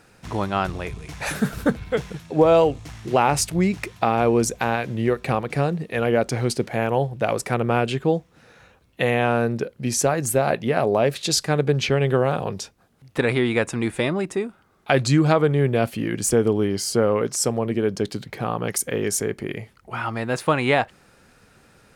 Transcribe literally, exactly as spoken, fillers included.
going on lately? Well, last week I was at New York Comic Con and I got to host a panel. That was kind of magical. And besides that, yeah, life's just kind of been churning around. Did I hear you got some new family too? I do have a new nephew, to say the least. So it's someone to get addicted to comics ASAP. Wow, man, that's funny. Yeah.